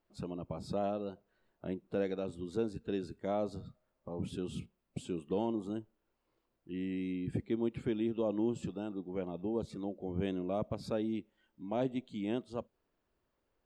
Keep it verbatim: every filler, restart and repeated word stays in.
semana passada, a entrega das duzentas e treze casas para os seus, seus donos, né? E fiquei muito feliz do anúncio, né, do governador, assinou um convênio lá para sair mais de quinhentos